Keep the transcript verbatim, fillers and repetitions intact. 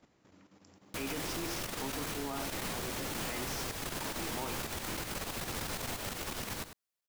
Agencies also provide targeted events to avoid.